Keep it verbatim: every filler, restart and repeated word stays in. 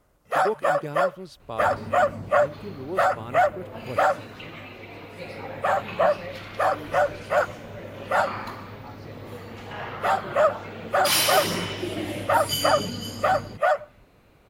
بہٕ گوٚکھ امتحانس منٛز پاس ییٚمہِ کِنۍ مےٚ اوس پانس پٮ۪ٹھ خۄش۔